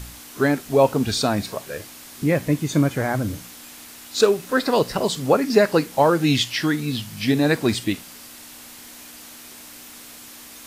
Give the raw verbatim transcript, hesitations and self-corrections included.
Grant, welcome to Science Friday. Yeah, thank you so much for having me. So, first of all, tell us, what exactly are these trees, genetically speaking?